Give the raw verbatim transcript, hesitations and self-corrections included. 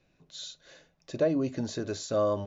Today we consider Psalm